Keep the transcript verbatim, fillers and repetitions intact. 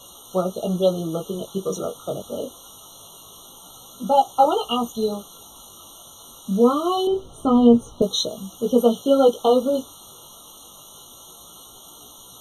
work and really looking at people's work critically. But I want to ask you, why science fiction? Because I feel like every